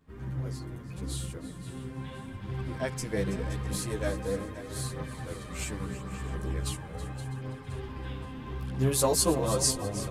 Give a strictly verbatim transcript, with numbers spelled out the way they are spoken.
was just strange. You activate it and you see that there is like shooting the instrument. There's also a